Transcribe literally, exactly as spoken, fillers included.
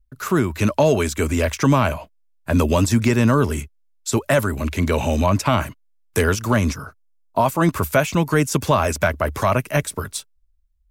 crew can always go the extra mile, and the ones who get in early so everyone can go home on time. There's Grainger, offering professional-grade supplies backed by product experts